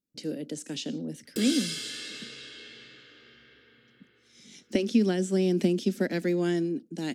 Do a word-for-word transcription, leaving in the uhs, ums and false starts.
to a discussion with Kareem. Thank you, Leslie, and thank you for everyone that